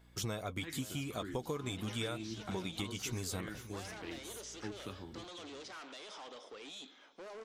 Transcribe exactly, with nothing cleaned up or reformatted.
Možné, aby tichí a pokorní ľudia boli dedičmi zeme.